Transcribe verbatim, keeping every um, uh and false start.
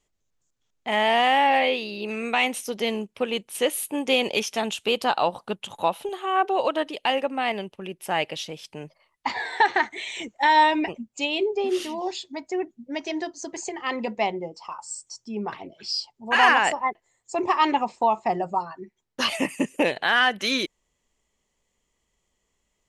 Äh, meinst du den Polizisten, den ich dann später auch getroffen habe, oder die allgemeinen Polizeigeschichten? ähm, den, den du mit, du, mit dem du so ein bisschen angebändelt hast, die meine ich. Wo da noch Ah, so ein, so ein paar andere Vorfälle waren. ah, die.